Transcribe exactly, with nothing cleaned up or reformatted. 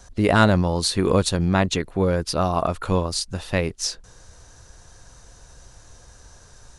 The animals who utter magic words are, of course, the Fates.